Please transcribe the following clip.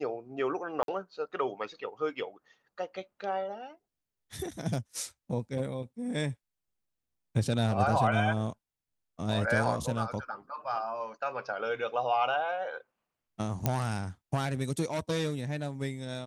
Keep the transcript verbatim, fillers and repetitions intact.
nhiều nhiều lúc nó nóng á, cái đầu của mày sẽ kiểu hơi kiểu cay cay cay đấy. Ok ok. Để xem nào, để ta xem nào. Rồi, cho xem nào có đẳng cấp vào, tao mà trả lời được là hòa đấy. À, hòa, hòa thì mình có chơi o tê không nhỉ? Hay là mình